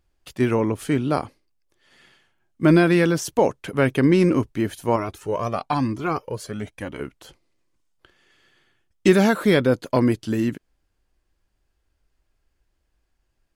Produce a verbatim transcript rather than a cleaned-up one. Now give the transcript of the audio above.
viktig roll att fylla. Men när det gäller sport verkar min uppgift vara att få alla andra att se lyckade ut. I det här skedet av mitt liv